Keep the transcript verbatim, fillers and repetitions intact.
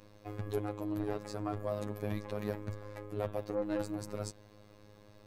de una comunidad que se llama Guadalupe Victoria. La patrona es Nuestra